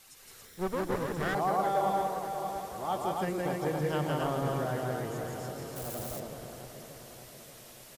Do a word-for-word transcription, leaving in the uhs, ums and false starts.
Lots of things that didn't happen on the drag race.